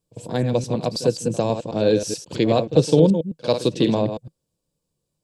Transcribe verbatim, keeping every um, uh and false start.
auf ein, was man absetzen darf als Privatperson, gerade so Thema